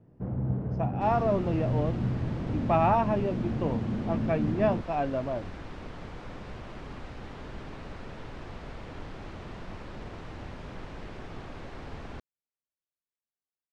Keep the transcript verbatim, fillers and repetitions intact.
Sa araw na yaon, ipahahayag ito ang kanyang kaalaman.